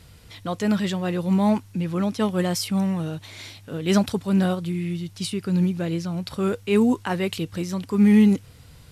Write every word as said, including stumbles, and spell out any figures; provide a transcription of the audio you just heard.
L'antenne Région Vallée-Romand met volontiers en relation euh, euh, les entrepreneurs du, du tissu économique valaisan entre eux et ou avec les présidents de communes